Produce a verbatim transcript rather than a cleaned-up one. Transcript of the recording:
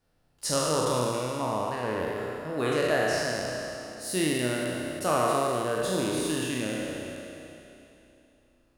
车祸中哦那个人他危在旦夕，所以呢，照理说你的处理视讯呢，